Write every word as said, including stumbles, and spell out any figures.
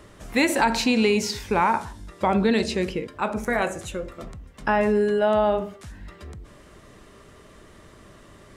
This actually lays flat, but I'm gonna choke it. I prefer it as a choker. I love